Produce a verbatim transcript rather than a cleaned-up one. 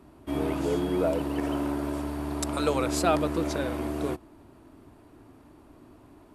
Allora, sabato c'è un